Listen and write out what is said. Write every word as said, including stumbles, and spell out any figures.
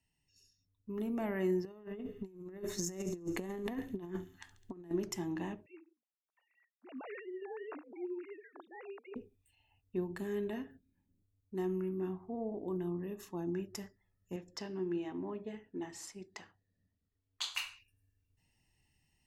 Mlima Rwenzori ni mrefu zaidi Uganda na una mita ngapi? Uganda, na mlima huu una urefu wa mita elfu tano mia moja na sita.